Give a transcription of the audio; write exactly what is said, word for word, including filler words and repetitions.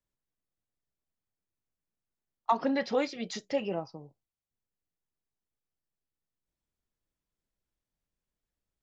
아, 근데 저희 집이 주택이라서.